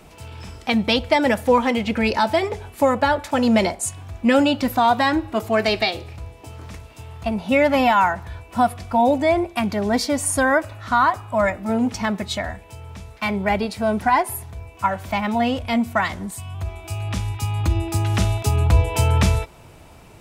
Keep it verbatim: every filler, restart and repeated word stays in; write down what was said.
and bake them in a four hundred degree oven for about twenty minutes. No need to thaw them before they bake. And here they are, puffed golden and delicious, served hot or at room temperature. And ready to impress our family and friends.